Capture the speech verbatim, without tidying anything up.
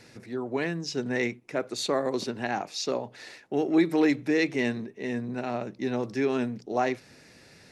of your wins, and they cut the sorrows in half. So well, we believe big in in uh, you know doing life